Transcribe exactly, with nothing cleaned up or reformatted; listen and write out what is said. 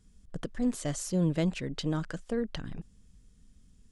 but the princess soon ventured to knock a third time.